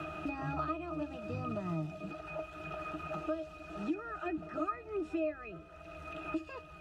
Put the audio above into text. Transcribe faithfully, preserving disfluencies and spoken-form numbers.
No, I don't really do mud. But you're a garden fairy.